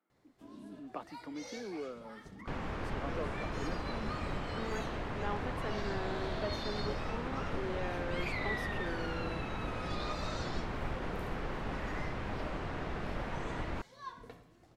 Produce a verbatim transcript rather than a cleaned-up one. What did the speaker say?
une partie de ton métier ou euh, c'est vingt heures de personnel? Oui, bah, en fait ça me passionne beaucoup et euh, je pense que